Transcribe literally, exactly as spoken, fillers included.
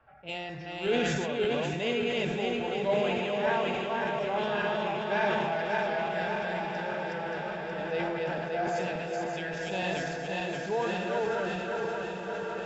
and Jerusalem, originating in people going out and John baptized, and they were they were sinners, sinners, sinners, Jordan River.